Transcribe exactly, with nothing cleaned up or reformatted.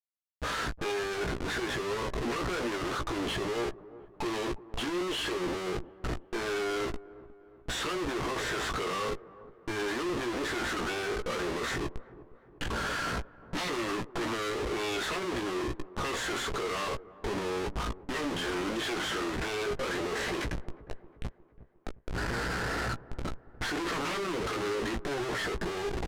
えー、先生は中にある福音書のこのじゅうに章の、えー、さんじゅうはち節から、えー、よんじゅうに節であります。まずこの、えー、さんじゅうはち節からこのよんじゅうに節であります。すると何人かの律法学者と